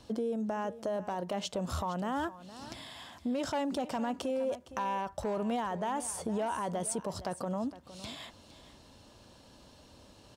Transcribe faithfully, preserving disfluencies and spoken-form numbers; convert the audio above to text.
بعد برگشتیم خانه. میخوایم که کمک قرمه عدس یا عدسی پخته کنم.